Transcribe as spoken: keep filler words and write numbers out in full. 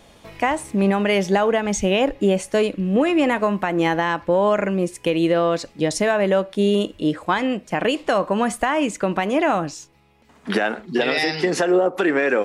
Mi nombre es Laura Meseguer y estoy muy bien acompañada por mis queridos Joseba Beloki y Juan Charrito. ¿Cómo estáis, compañeros? Ya, ya no sé quién saluda primero.